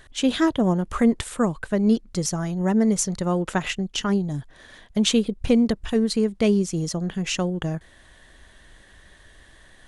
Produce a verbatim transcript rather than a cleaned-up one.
She had on a print frock of a neat design reminiscent of old-fashioned china, and she had pinned a posy of daisies on her shoulder.